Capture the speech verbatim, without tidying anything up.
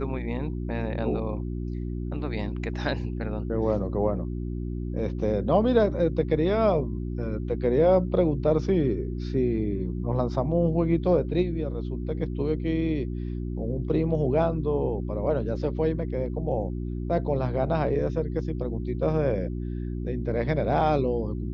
Muy bien, eh, ando, ando bien. ¿Qué tal? Perdón. Qué bueno, qué bueno. Este, no, mira, eh, te quería, eh, te quería preguntar si, si nos lanzamos un jueguito de trivia. Resulta que estuve aquí con un primo jugando, pero bueno, ya se fue y me quedé como, ¿sabes? Con las ganas ahí de hacer que si preguntitas de, de interés general o de